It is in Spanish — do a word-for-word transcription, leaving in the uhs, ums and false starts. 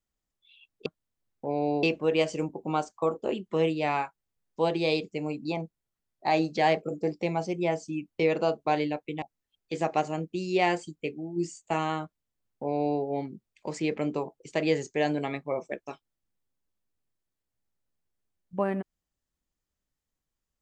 O eh, podría ser un poco más corto y podría, podría irte muy bien. Ahí ya de pronto el tema sería si de verdad vale la pena esa pasantía, si te gusta o, o si de pronto estarías esperando una mejor oferta. Bueno,